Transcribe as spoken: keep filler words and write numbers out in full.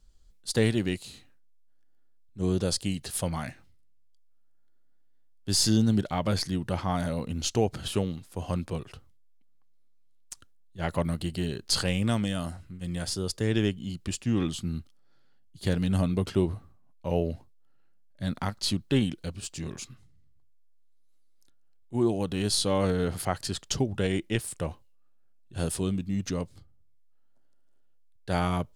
stadigvæk noget, der er sket for mig. Ved siden af mit arbejdsliv, der har jeg jo en stor passion for håndbold. Jeg er godt nok ikke træner mere, men jeg sidder stadigvæk i bestyrelsen i Kerteminde Håndboldklub og er en aktiv del af bestyrelsen. Udover det, så øh, faktisk to dage efter, jeg havde fået mit nye job, der